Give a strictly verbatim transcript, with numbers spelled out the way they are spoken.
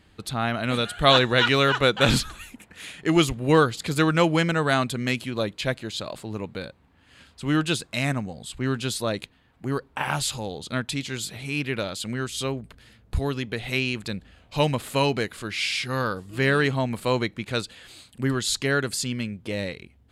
the time. I know that's probably regular, but that's like, it was worse because there were no women around to make you like check yourself a little bit. So we were just animals. We were just like, we were assholes, and our teachers hated us, and we were so poorly behaved and homophobic for sure. Very homophobic because we were scared of seeming gay.